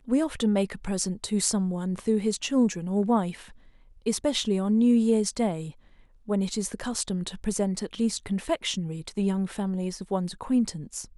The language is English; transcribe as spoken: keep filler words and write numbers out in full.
We often make a present to someone through his children or wife, especially on New Year's Day, when it is the custom to present at least confectionery to the young families of one's acquaintance.